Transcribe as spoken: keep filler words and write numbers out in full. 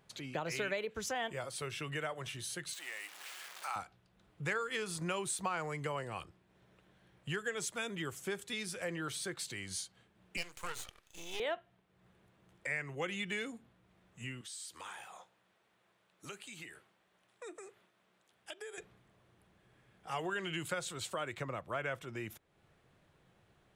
Got to serve eighty percent. Yeah, so she'll get out when she's sixty-eight. Uh, there is no smiling going on. You're going to spend your fifties and your sixties in prison. Yep. And what do you do? You smile. Looky here. I did it. Uh, we're going to do Festivus Friday coming up right after the...